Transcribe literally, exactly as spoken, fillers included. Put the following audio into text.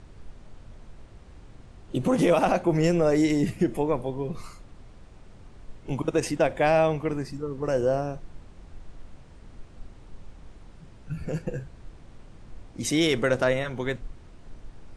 Y porque vas comiendo ahí poco a poco. Un cortecito acá, un cortecito por allá. Y sí, pero está bien, porque